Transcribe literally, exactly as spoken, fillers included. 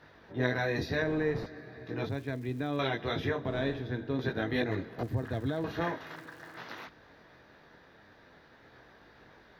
Y agradecerles que nos hayan brindado la actuación. Para ellos entonces también un, un fuerte aplauso.